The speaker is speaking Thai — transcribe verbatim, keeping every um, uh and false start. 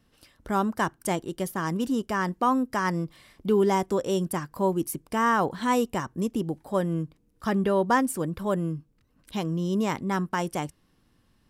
พร้อมกับแจกเอกสารวิธีการป้องกันดูแลตัวเองจากโควิด สิบเก้า ให้กับนิติบุคคลคอนโดบ้านสวนทนแห่งนี้เนี่ยนำไปแจก